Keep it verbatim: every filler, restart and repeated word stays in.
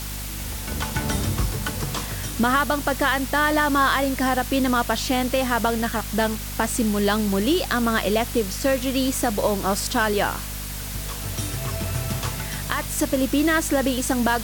Mahabang pagkaantala maaaring kaharapin ng mga pasyente habang nakakdang pasimulang muli ang mga elective surgery sa buong Australia. At sa Pilipinas, labing isang bago